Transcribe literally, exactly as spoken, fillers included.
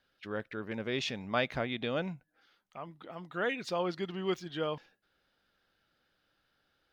Director of Innovation. Mike, how you doing? I'm I'm great. It's always good to be with you, Joe.